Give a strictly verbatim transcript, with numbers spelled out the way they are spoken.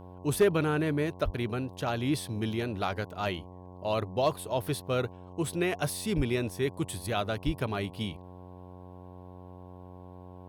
اسے بنانے میں تقریباً چالیس ملین لاگت آئی اور باکس آفس پر اس نے اسی ملین سے کچھ زیادہ کی کمائی کی۔